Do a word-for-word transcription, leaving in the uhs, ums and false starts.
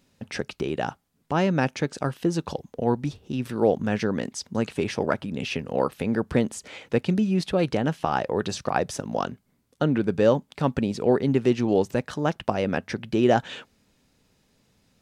Biometric data. Biometrics are physical or behavioral measurements like facial recognition or fingerprints that can be used to identify or describe someone. Under the bill, companies or individuals that collect biometric data